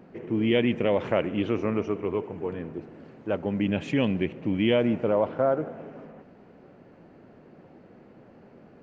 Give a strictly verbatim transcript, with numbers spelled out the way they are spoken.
Estudiar y trabajar, y esos son los otros dos componentes. La combinación de estudiar y trabajar